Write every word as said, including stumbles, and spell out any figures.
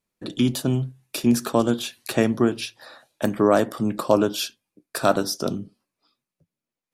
At Eton, King's College, Cambridge and Ripon College, Cuddesdon.